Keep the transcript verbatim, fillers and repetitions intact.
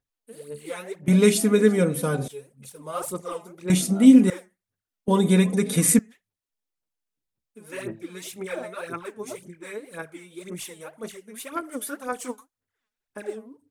Yani birleştirme demiyorum sadece. İşte mağaza satın aldım birleştim değil de onu gerekli kesip ve birleşim yerlerini ayarlayıp o şekilde yani bir yeni bir şey yapma şekli bir şey var mı? Yoksa daha çok hani